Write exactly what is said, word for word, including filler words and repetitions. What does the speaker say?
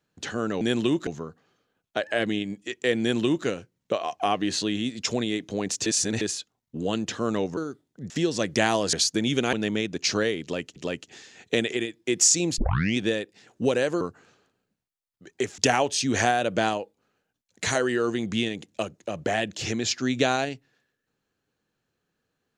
turnover, and then Luka over. I, I mean, and then Luka, obviously, he twenty-eight points, to his one turnover. It feels like Dallas. Then even when they made the trade, like like, and it it, it seems to me that whatever, if doubts you had about Kyrie Irving being a, a bad chemistry guy,